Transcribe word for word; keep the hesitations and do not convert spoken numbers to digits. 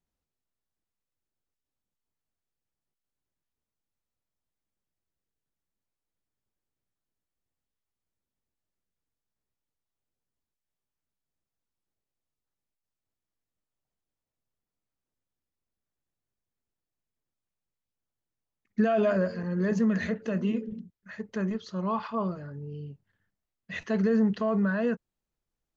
لا لا لا، لازم الحتة دي الحتة دي بصراحة يعني محتاج، لازم تقعد معايا